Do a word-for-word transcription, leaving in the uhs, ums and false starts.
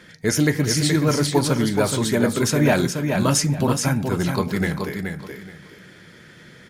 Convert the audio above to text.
Es el ejercicio de responsabilidad social empresarial más importante del continente.